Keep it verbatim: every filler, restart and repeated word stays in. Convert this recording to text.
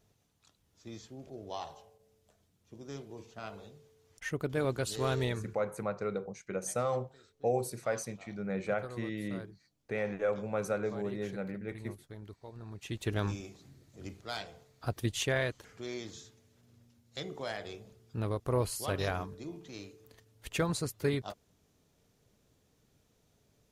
Shukadeva Goswami. Se pode ser material da conspiração, ou se faz sentido, né? Já que tem ali algumas alegorias na Bíblia que отвечает на вопрос царя, в чем состоит